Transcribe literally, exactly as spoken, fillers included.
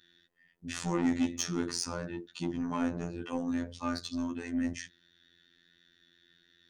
Before you get too excited, keep in mind that it only applies to no dimension.